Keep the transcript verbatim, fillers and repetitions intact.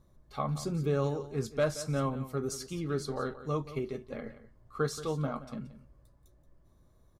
Thompsonville is best known for the ski resort located there, Crystal Mountain.